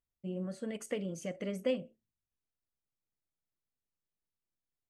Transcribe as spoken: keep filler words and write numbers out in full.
Vivimos una experiencia tres D.